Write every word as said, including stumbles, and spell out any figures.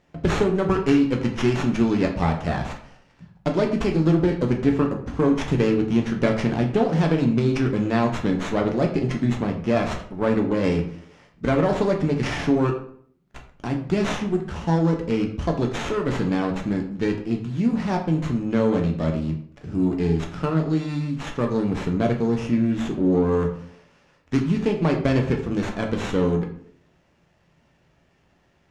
Episode number eight of the Jason Juliet podcast. I'd like to take a little bit of a different approach today with the introduction. I don't have any major announcements, so I would like to introduce my guest right away. But I would also like to make a short, I guess you would call it a public service announcement, that if you happen to know anybody who is currently struggling with some medical issues or that you think might benefit from this episode,